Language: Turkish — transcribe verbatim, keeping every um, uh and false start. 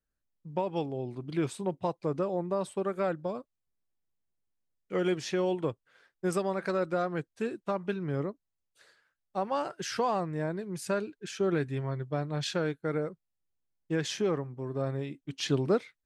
Bubble oldu biliyorsun, o patladı. Ondan sonra galiba öyle bir şey oldu. Ne zamana kadar devam etti tam bilmiyorum. Ama şu an yani misal şöyle diyeyim, hani ben aşağı yukarı yaşıyorum burada hani üç yıldır.